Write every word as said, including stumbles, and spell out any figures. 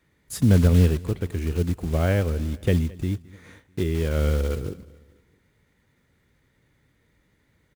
C'est de ma dernière écoute là, que j'ai redécouvert euh, les qualités et euh,